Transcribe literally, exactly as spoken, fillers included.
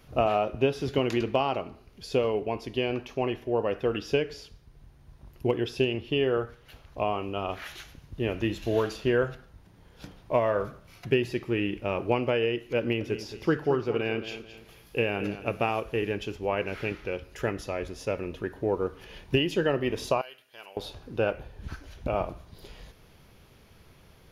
Uh, this is going to be the bottom. So once again, twenty-four by thirty-six. What you're seeing here on uh, you know, these boards here are basically uh, one by eight. That means it's three quarters of an inch and about eight inches wide. And I think the trim size is seven and three quarter. These are going to be the side panels that uh,